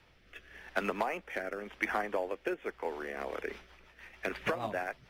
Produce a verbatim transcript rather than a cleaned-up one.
and the mind patterns behind all the physical reality. And from wow. that,